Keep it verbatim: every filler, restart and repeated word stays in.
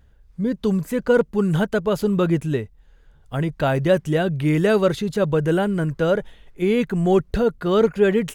मी तुमचे कर पुन्हा तपासून बघितले आणि कायद्यातल्या गेल्या वर्षीच्या बदलांनंतर एक मोठ्ठं कर क्रेडिट